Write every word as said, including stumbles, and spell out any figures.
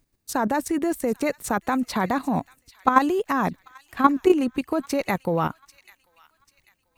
ᱥᱟᱫᱟᱥᱤᱫᱟᱹ ᱥᱮᱪᱮᱫ ᱥᱟᱛᱟᱢ ᱪᱷᱟᱰᱟ ᱦᱚᱸ ᱯᱟᱞᱤ ᱟᱨ ᱠᱷᱟᱢᱛᱤ ᱞᱤᱯᱤ ᱠᱚ ᱪᱮᱫ ᱟᱠᱚᱣᱟ ᱾